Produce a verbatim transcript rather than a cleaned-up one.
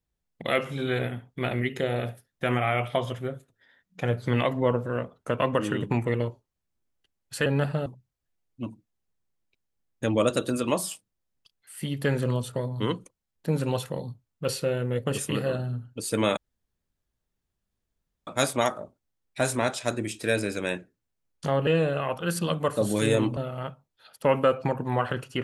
وقبل ما أمريكا تعمل على الحظر ده، كانت من أكبر كانت أكبر شركة امم موبايلات. بس هي إنها هي موبايلاتها بتنزل مصر. في تنزل مصر أه. امم تنزل مصر أه بس ما يكونش بس ما فيها. بس ما حاسس ما حاسس ما عادش حد بيشتريها زي زمان. أو ليه عطية الأكبر في طب وهي الصين، م- آه، هتقعد بقى تمر بمراحل كتير.